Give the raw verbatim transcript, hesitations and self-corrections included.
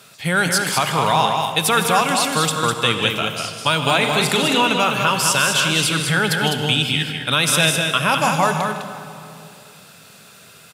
Parents cut her off. It's our daughter's first birthday with us. My wife was going on about how sad she is her parents won't be here, and I said, I have a hard...